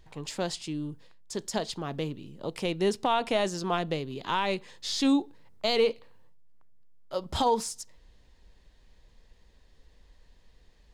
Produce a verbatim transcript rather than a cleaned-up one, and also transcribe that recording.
I can trust you to touch my baby. Okay, this podcast is my baby. I shoot, edit, uh, post,